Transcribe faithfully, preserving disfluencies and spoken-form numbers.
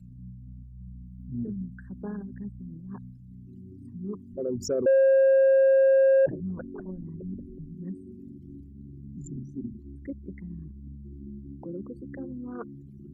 Para作ってからご、ろくじかんは